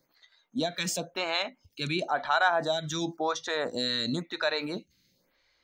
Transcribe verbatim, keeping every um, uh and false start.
या कह सकते हैं कि अभी अठारह हजार जो पोस्ट नियुक्त करेंगे